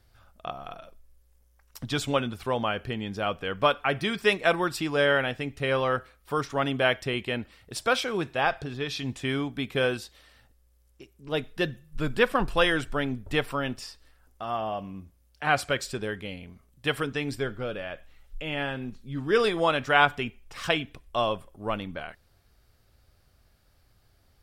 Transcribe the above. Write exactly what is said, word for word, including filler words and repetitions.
uh, just wanted to throw my opinions out there. But I do think Edwards-Helaire and I think Taylor, first running back taken, especially with that position too, because like the the different players bring different um, aspects to their game, different things they're good at. And you really want to draft a type of running back.